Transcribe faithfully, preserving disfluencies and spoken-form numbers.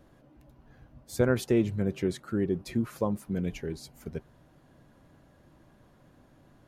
Center Stage Miniatures created two Flumph miniatures for the